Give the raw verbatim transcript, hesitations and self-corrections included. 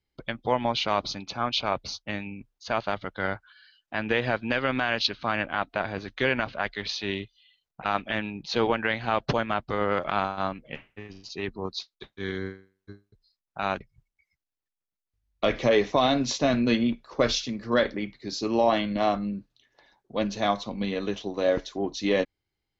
informal shops and town shops in South Africa, and they have never managed to find an app that has a good enough accuracy. Um, and so wondering how PointMapper um, is able to uh, Okay, if I understand the question correctly, because the line um, went out on me a little there towards the end.